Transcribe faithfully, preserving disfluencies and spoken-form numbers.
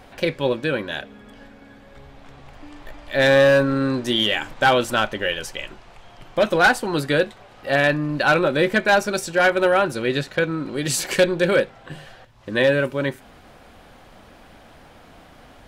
capable of doing that. And yeah, that was not the greatest game. But the last one was good. And I don't know, they kept asking us to drive in the runs, and we just couldn't we just couldn't do it. And they ended up winning.